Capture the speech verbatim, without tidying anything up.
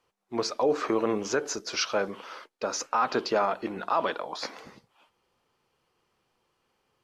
Muss aufhören, Sätze zu schreiben, das artet ja in Arbeit aus.